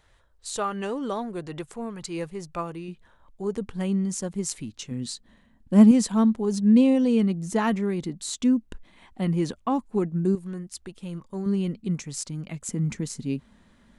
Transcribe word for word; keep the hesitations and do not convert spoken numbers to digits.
saw no longer the deformity of his body or the plainness of his features, that his hump was merely an exaggerated stoop, and his awkward movements became only an interesting eccentricity.